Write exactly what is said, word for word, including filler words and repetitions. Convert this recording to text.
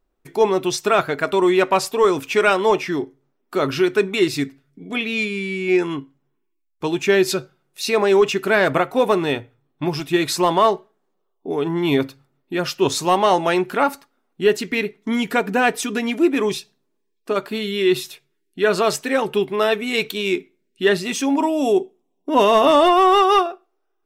в комнату страха, которую я построил вчера ночью. Как же это бесит! Блин! Получается, все мои очи края бракованные? Может, я их сломал? О, нет. Я что, сломал Майнкрафт? Я теперь никогда отсюда не выберусь? Так и есть. Я застрял тут навеки. Я здесь умру. А-а-а!